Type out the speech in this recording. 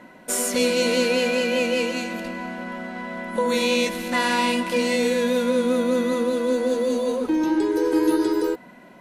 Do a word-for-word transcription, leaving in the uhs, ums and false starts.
We thank you.